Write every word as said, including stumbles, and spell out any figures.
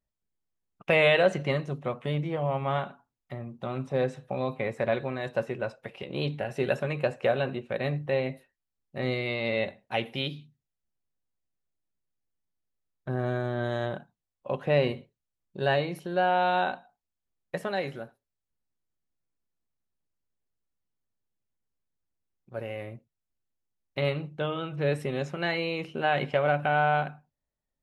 Pero si tienen su propio idioma, entonces supongo que será alguna de estas islas pequeñitas y las únicas que hablan diferente. eh, Haití. Ah, ok. La isla es una isla. Breve. Entonces, si no es una isla, ¿y qué habrá acá?